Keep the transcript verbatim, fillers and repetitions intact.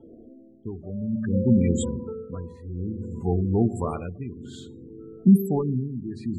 Eu vou mancando mesmo, mas eu vou louvar a Deus. E foi um desses